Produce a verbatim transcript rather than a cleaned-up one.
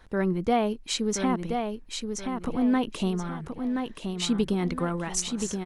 During the day, she was During happy. The day, she was happy. But when night came on, but when night came she began on, to grow restless. She began